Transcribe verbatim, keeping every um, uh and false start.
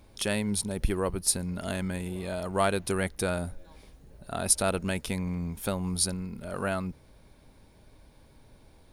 James Napier-Robertson. I am a uh, writer-director. I started making films in around